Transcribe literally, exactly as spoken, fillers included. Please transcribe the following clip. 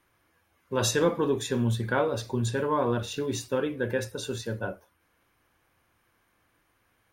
La seva producció musical es conserva a l'Arxiu Històric d'aquesta societat.